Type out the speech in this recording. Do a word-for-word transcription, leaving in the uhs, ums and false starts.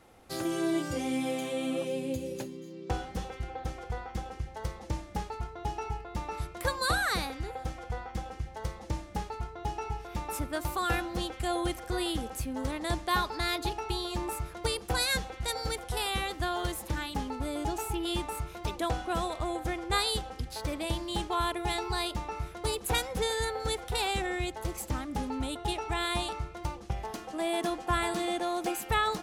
To the farm we go with glee to learn about magic beans. We plant them with care, those tiny little seeds. They don't grow overnight, each day they need water and light. We tend to them with care, it takes time to make it right. Little by little they sprout,